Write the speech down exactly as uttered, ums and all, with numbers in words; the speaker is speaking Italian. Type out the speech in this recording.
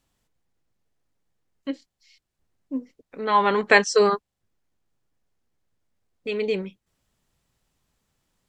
No, ma non penso. Dimmi, dimmi.